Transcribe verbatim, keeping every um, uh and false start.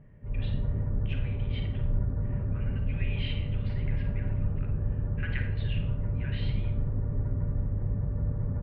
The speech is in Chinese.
就是注意力写作。好，那注意力写作是一个什么样的方法？它讲的是说你要吸引